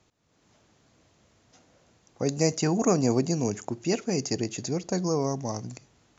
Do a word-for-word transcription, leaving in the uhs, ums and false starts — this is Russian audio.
поднятие уровня в одиночку первая четвертая глава манги